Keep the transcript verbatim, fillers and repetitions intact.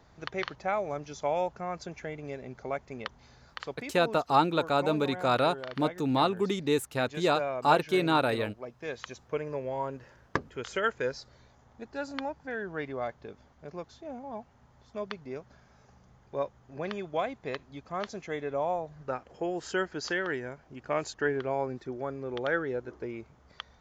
the paper towel, I'm just all concentrating it and collecting it. ಪ್ರಖ್ಯಾತ ಆಂಗ್ಲ ಕಾದಂಬರಿಕಾರ ಮತ್ತು Malgudi days ಖ್ಯಾತಿಯ R K Narayan. Just putting the wand to a surface, it doesn't look very radioactive. It looks, yeah, well, it's no big deal. Well, when you wipe it, you concentrate it all, that whole surface area, you concentrate it all into one little area that they